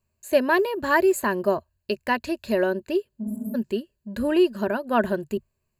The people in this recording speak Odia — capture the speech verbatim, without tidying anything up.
ସେମାନେ ଭାରି ସାଙ୍ଗ, ଏକାଠି ଖେଳନ୍ତି, ଧୂଳିଘର ଗଢ଼ନ୍ତି ।